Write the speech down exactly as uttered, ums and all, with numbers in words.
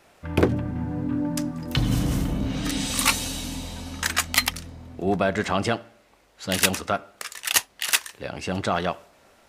五百支长枪，三箱子弹，两箱炸药，